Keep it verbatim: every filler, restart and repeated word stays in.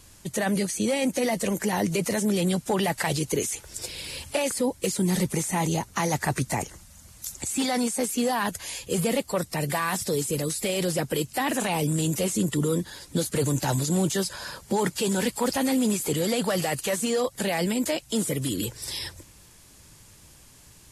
Tramo de Occidente, la troncal de Transmilenio por la calle trece. Eso es una represalia a la capital. Si la necesidad es de recortar gasto, de ser austeros, de apretar realmente el cinturón, nos preguntamos muchos, ¿por qué no recortan al Ministerio de la Igualdad, que ha sido realmente inservible?